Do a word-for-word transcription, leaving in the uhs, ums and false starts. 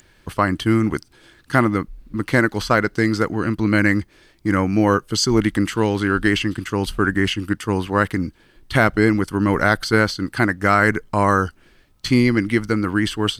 We're fine-tuned with kind of the mechanical side of things that we're implementing, you know, more facility controls, irrigation controls, fertigation controls, where I can tap in with remote access and kind of guide our team and give them the resources